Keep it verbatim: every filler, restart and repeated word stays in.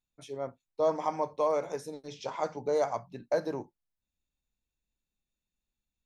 ماشي امام، طاهر محمد طاهر، حسين الشحات، وجاي عبد القادر و...